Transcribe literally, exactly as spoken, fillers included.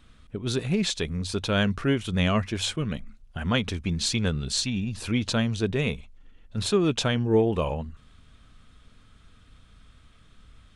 It was at Hastings that I improved in the art of swimming. I might have been seen in the sea three times a day, and so the time rolled on.